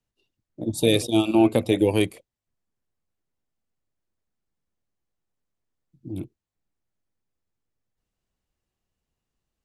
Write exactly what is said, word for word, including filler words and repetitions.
C'est c'est un non catégorique.